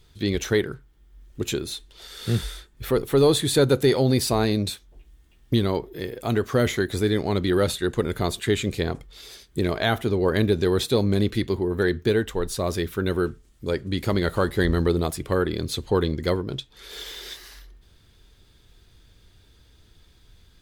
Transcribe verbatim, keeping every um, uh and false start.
being a traitor, which is mm. for for those who said that they only signed, you know, under pressure because they didn't want to be arrested or put in a concentration camp. You know, after the war ended, there were still many people who were very bitter towards Saze for never like becoming a card-carrying member of the Nazi Party and supporting the government.